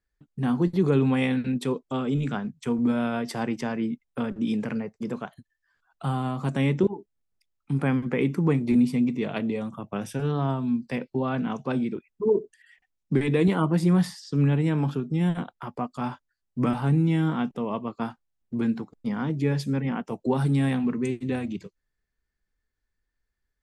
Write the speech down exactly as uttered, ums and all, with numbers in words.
Nah, aku juga lumayan co- eh, ini kan, coba cari-cari eh, di internet gitu kan. Eh, katanya itu pempek itu banyak jenisnya gitu ya. Ada yang kapal selam, tekwan, apa gitu. Itu bedanya apa sih Mas? Sebenarnya maksudnya apakah bahannya atau apakah bentuknya aja sebenarnya atau kuahnya yang berbeda gitu.